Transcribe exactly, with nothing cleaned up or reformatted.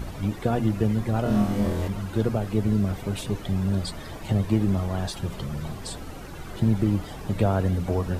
You God, you've been the God of uh, good about giving you my first fifteen minutes. Can I give you my last fifteen minutes? Can you be the God in the boardroom